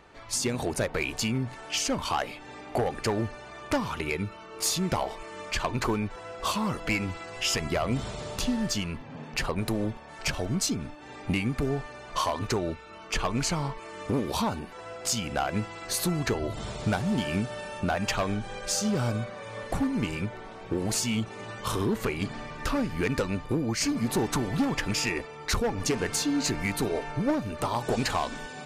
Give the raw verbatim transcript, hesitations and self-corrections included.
先后在北京、上海、广州、大连、青岛、长春、哈尔滨、沈阳、天津、成都、重庆、宁波、杭州、长沙、武汉、济南、苏州、南宁、南昌、西安、昆明、无锡、合肥、太原等五十余座主要城市，创建了七十余座万达广场。